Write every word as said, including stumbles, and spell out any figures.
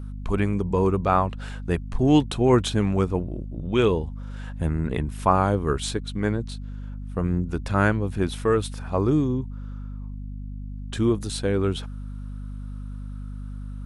Putting the boat about, they pulled towards him with a will, and in five or six minutes from the time of his first halloo, two of the sailors